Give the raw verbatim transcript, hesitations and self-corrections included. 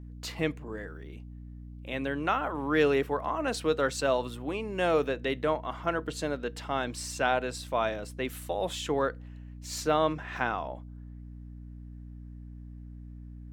temporary. And they're not really, if we're honest with ourselves, we know that they don't one hundred percent of the time satisfy us. They fall short somehow.